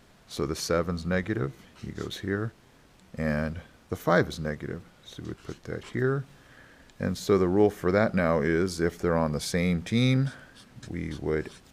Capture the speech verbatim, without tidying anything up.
So the seven's negative, he goes here, and the five is negative, so we would put that here. And so the rule for that now is if they're on the same team, we would